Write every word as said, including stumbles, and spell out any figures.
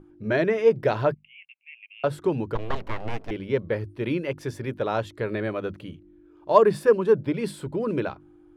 मैंने एक ग्राहक की अपने लिबास को मुकम्मल करने के लिए बेहतरीन एक्सेसरी तलाश करने में मदद की और इससे मुझे दिली सुकून मिला।